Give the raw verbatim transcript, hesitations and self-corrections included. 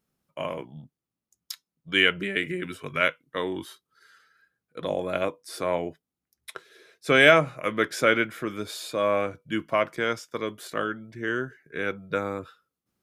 um, the N B A games when that goes and all that. So, so yeah, I'm excited for this uh, new podcast that I'm starting here, and uh,